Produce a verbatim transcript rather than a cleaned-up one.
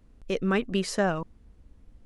It might be so.